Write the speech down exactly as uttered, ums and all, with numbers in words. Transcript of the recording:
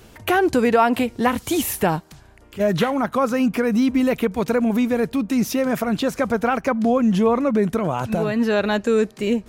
Accanto vedo anche l'artista, che è già una cosa incredibile che potremo vivere tutti insieme. Francesca Petrarca, buongiorno, ben trovata. Buongiorno a tutti.